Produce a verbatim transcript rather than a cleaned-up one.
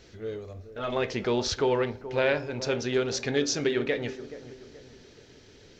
Agree with them. An unlikely goal-scoring player in terms of Jonas Knudsen, but you were getting your